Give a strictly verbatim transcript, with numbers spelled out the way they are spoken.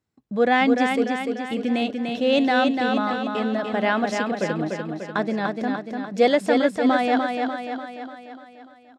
ബുറാൻജിസിൽ ഇതിനെ ഖേനാം-തിമ എന്ന് പരാമർശിക്കപ്പെടുന്നു. അതിനർത്ഥം ജലസമൃദ്ധമായ